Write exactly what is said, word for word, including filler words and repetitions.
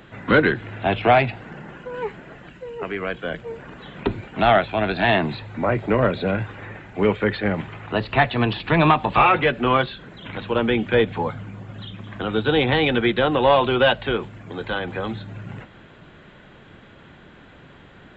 Murdered? That's right. I'll be right back. Norris, one of his hands. Mike Norris, huh? We'll fix him. Let's catch him and string him up before... I'll get Norris. That's what I'm being paid for. And if there's any hanging to be done, the law will do that, too, when the time comes.